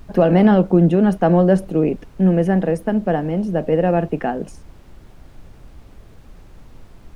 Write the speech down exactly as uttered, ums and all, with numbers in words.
Actualment el conjunt està molt destruït, només en resten paraments de pedra verticals.